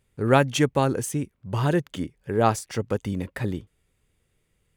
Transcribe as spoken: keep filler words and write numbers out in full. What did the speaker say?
ꯔꯥꯖ꯭ꯌꯄꯥꯜ ꯑꯁꯤ ꯚꯥꯔꯠꯀꯤ ꯔꯥꯁꯇ꯭ꯔꯄꯇꯤꯅ ꯈꯜꯂꯤ꯫